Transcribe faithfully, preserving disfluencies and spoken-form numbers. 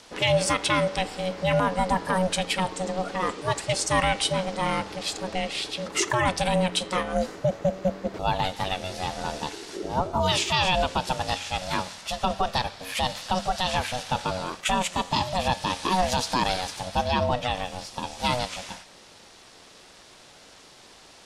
Pięć zaczętych i nie mogę dokończyć od dwóch lat. Od historycznych do jakichś tu wieści. W szkole tyle nie czytałem. Wolę telewizję oglądać. No mówię szczerze, no po co będę średniał? Czy komputer? W komputerze wszystko pan ma. Książka pewnie, że tak, ale za stary jestem. To dla młodzieży zostawię. Ja nie czytam.